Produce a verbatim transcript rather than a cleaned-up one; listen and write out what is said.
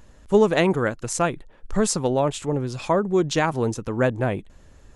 Full of anger at the sight, Percival launched one of his hardwood javelins at the Red Knight.